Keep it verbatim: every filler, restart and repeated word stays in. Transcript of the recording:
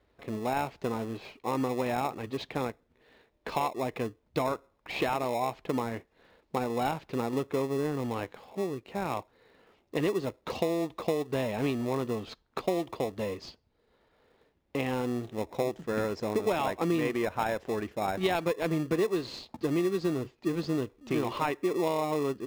and left, and I was on my way out, and I just kind of caught like a dark shadow off to my my left, and I look over there, and I'm like, holy cow. And it was a cold, cold day. I mean, one of those cold, cold days. And well, cold for Arizona is well, like I mean, maybe a high of forty-five. Yeah, but I mean, but it was. I mean, it was in the. It was in the. You know, high. It, well,